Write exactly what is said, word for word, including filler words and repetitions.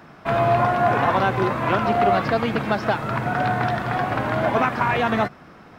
まもなくよんじゅっキロが近づいてきました。細かい雨が